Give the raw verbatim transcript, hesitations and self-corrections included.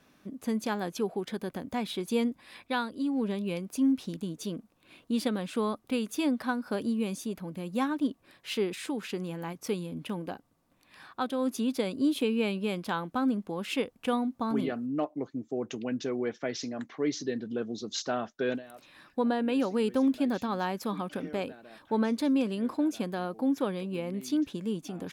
增加了救护车的等待时间，让医务人员精疲力尽。医生们说，对健康和医院系统的压力是数十年来最严重的。澳洲急诊医学院院长邦宁博士 John Bonning， We are not looking forward to winter. We're facing unprecedented levels of staff burnout. 我们没有为冬天的到来做好准备，我们正面临空前的工作人员精疲力尽的